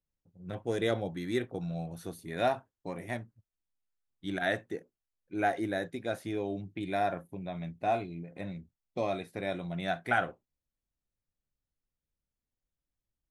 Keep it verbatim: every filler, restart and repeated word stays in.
No podríamos vivir como sociedad, por ejemplo. Y la, eti- la, y la ética ha sido un pilar fundamental en toda la historia de la humanidad. Claro,